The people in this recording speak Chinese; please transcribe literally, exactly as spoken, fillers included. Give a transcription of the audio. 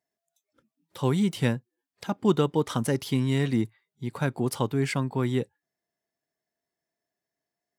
头一天，他不得不躺在田野里一块谷草堆上过夜。